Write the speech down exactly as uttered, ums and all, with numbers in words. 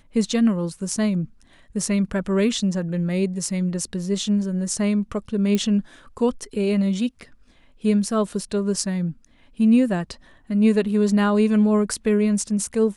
his generals the same. The same preparations had been made, the same dispositions, and the same proclamation, courte et énergique. He himself was still the same. He knew that, and knew that he was now even more experienced and skillful